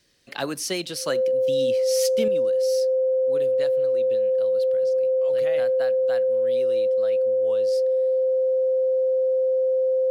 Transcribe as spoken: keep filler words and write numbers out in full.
I would say just like the stimulus would have definitely been Elvis Presley. Okay. Like that, that, that really like was